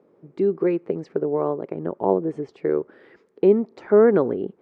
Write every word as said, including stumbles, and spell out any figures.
do great things for the world. Like, I know all of this is true. Internally,